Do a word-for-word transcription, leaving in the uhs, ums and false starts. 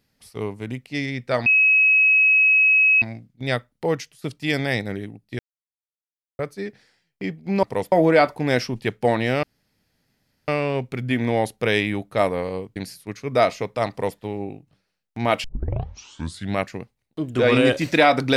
са велики и там ня... повечето са в Ти Ен Ей, нали, от тия и много просто. Много рядко нещо от Япония, предимно Оспрей и Окада им се случва, да, защото там просто матч са си мачове. Добре. Да, и не ти трябва да гледаш